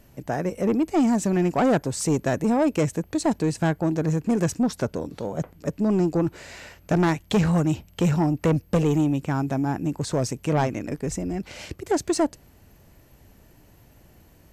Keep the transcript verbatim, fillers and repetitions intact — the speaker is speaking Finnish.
Että eli, eli miten ihan semmoinen niin kuin ajatus siitä, että ihan oikeasti, että pysähtyisi vähän kuuntelisi, että miltä musta tuntuu. Että, että mun niin kuin, tämä kehoni, kehon temppelini, mikä on tämä niin kuin suosikkilaini nykyisin, niin pitäisi pysähtyä.